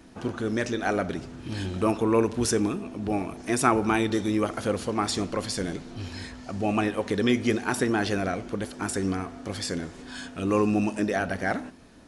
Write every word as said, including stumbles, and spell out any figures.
pour que mettre leen à l'abri. Mmh. donc loolu poussé ma bon instant boobu maa ngi dégg ñuy wax affaire formation professionnelle. Mmh. bon ma ne ok damay génn enseignement général pour def enseignement professionnel loolu moom ma indi à Dakar.